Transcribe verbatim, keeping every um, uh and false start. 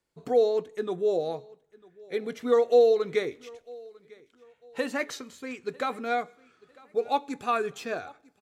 abroad in the war in which we are all engaged. His Excellency the Governor will occupy the chair